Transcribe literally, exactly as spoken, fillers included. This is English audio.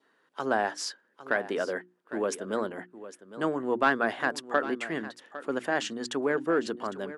Alas, cried the other, who was the milliner, no one will buy my hats partly trimmed, for the fashion is to wear birds upon them,